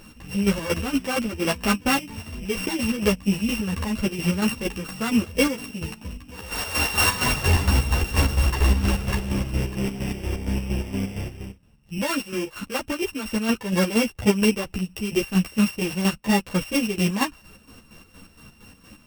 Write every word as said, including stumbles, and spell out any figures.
Numéro dans le cadre de la campagne des seize jours d'activisme contre les violences faites aux femmes et aux filles. Bonjour, la police nationale congolaise promet d'appliquer des sanctions sévères contre ces éléments